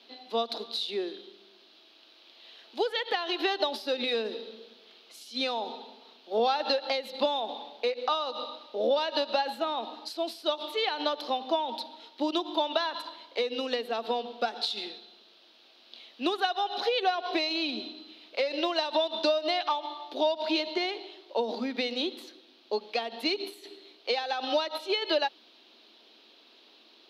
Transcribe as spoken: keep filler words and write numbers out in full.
votre Dieu. Vous êtes arrivés dans ce lieu, Sihon, roi de Hesbon, et Og, roi de Basan, sont sortis à notre rencontre pour nous combattre et nous les avons battus. Nous avons pris leur pays et nous l'avons donné en propriété aux Rubénites, aux Gadites et à la moitié de la